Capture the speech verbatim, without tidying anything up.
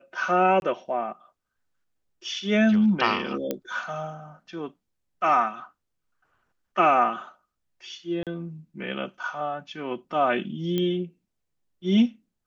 它的话偏没了，它就大大偏没了，它就大一一